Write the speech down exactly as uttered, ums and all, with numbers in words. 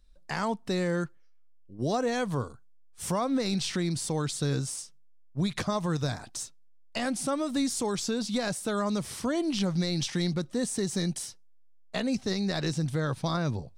out there, whatever, from mainstream sources, we cover that. And some of these sources, yes, they're on the fringe of mainstream, but this isn't anything that isn't verifiable.